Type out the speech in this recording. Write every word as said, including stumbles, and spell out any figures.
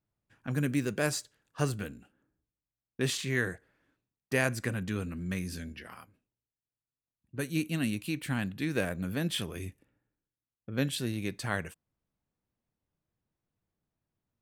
I'm going to be the best husband. This year, Dad's going to do an amazing job. But you, you know, you keep trying to do that, and eventually, eventually you get tired of